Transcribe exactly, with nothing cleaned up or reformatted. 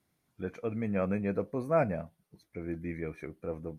"Lecz odmieniony nie do poznania!“ usprawiedliwiał się prawdopodobnie."